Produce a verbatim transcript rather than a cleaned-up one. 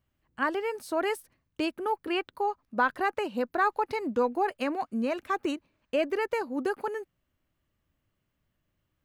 ᱟᱞᱮᱨᱮᱱ ᱥᱚᱨᱮᱥ ᱴᱮᱠᱱᱳᱠᱨᱮᱴ ᱠᱚ ᱵᱟᱠᱷᱨᱟᱛᱮ ᱦᱮᱯᱨᱟᱣ ᱠᱚ ᱴᱷᱮᱱ ᱰᱚᱜᱚᱨ ᱮᱢᱚᱜ ᱧᱮᱞ ᱠᱷᱟᱹᱛᱤᱨ ᱮᱫᱽᱨᱮᱛᱮ ᱦᱩᱫᱟᱹ ᱠᱷᱚᱱᱤᱧ